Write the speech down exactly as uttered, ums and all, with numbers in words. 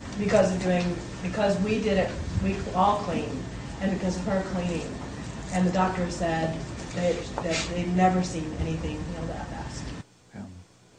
because of doing, because we did it, we all cleaned, and because of her cleaning. And the doctor said they, that they'd never seen anything heal that fast.